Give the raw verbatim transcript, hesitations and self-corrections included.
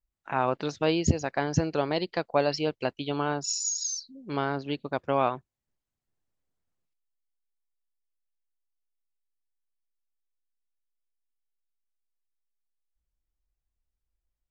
a otros países acá en Centroamérica, ¿cuál ha sido el platillo más, más rico que ha probado?